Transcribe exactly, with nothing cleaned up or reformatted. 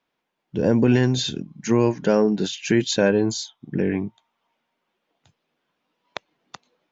The ambulance drove down the street, sirens blaring.